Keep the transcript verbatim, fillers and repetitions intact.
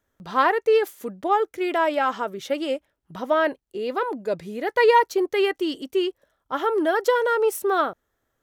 भारतीयफ़ुट्बाल्क्रीडायाः विषये भवान् एवं गभीरतया चिन्तयति इति अहं न जानामि स्म।